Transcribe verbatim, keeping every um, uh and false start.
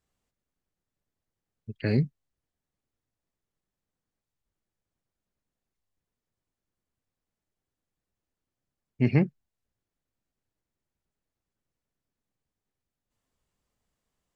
Ok. Ujú.